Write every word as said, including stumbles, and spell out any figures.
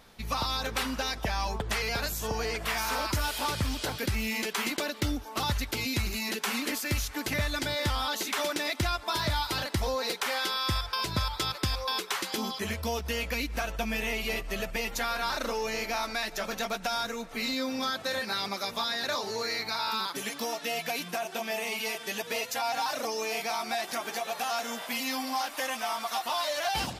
वार बंदा क्या उठे यार सोए क्या, सोचा था तू तकदीर थी पर तू आज की हीर थी। इस इश्क खेल में आशिकों ने क्या पाया अरे खोए क्या, तू दिल को दे गई दर्द मेरे ये दिल बेचारा रोएगा। मैं जब जब दारू पीऊंगा तेरे नाम का फायर होएगा। दिल को दे गई दर्द मेरे ये दिल बेचारा रोएगा। मैं जब जब दारू पीऊंगा तेरे नाम का फायर